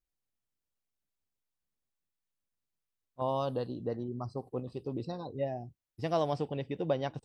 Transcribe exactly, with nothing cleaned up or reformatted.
Oh, dari dari masuk univ itu biasanya nggak- ya. Biasanya kalau masuk univ itu banyak